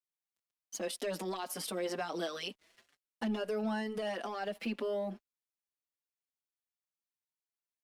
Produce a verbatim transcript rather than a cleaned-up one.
So there's lots of stories about Lily. Another one that a lot of people